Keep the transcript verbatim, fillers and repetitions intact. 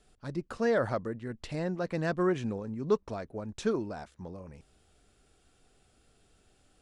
"I declare, Hubbard, you're tanned like an aboriginal, and you look like one, too," laughed Maloney.